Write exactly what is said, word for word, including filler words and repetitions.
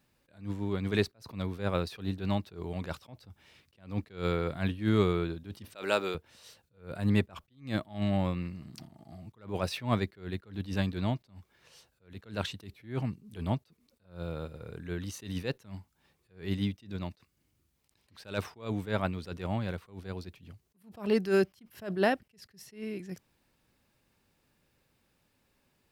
un, nouveau, un nouvel espace qu'on a ouvert euh, sur l'île de Nantes au Hangar trente, qui est donc euh, un lieu euh, de type Fab Lab euh, animé par Ping en, en collaboration avec euh, l'école de design de Nantes, euh, l'école d'architecture de Nantes, euh, le lycée Livette euh, et l'I U T de Nantes. Donc c'est à la fois ouvert à nos adhérents et à la fois ouvert aux étudiants. Vous parlez de type Fab Lab, qu'est-ce que c'est exactement ?